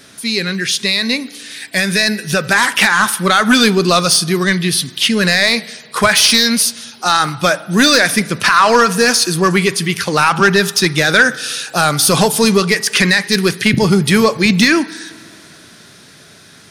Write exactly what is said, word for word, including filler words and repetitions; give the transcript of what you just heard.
and understanding. And then the back half, what I really would love us to do, we're going to do some Q and A, questions. Um, but really, I think the power of this is where we get to be collaborative together. Um, so hopefully we'll get connected with people who do what we do,